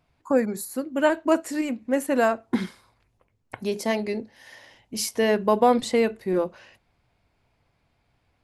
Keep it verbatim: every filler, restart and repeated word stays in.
Koymuşsun. Bırak batırayım. Mesela geçen gün işte babam şey yapıyor.